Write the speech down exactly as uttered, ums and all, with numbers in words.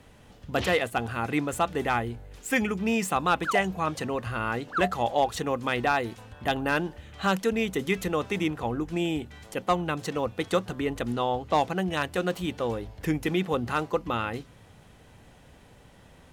บ่ใช่อสังหาริมทรัพย์ใดๆซึ่งลูกหนี้สามารถไปแจ้งความโฉนดหายและขอออกโฉนดใหม่ได้ดังนั้นหากเจ้าหนี้จะยึดโฉนดที่ดินของลูกหนี้จะต้องนำโฉนดไปจดทะเบียนจำนองต่อพนักงานเจ้าหน้าที่โดยถึงจะมีผลทางกฎหมาย